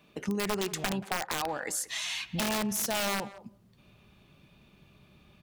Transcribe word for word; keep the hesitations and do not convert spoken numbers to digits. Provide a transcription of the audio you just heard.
like literally twenty-four hours. And so